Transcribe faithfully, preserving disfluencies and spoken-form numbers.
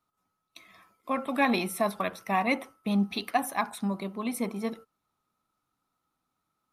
პორტუგალიის საზღვრებს გარეთ, ბენფიკას აქვს მოგებული ზედიზედ